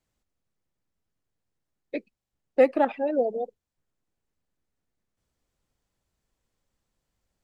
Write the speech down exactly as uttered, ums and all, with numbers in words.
فك- فكرة حلوة برضه.